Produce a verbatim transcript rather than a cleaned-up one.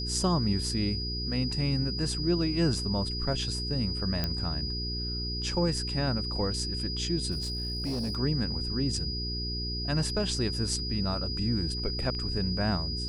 Some, you see, maintain that this really is the most precious thing for mankind. Choice can, of course, if it chooses, be in agreement with reason, and especially if this be not abused but kept within bounds.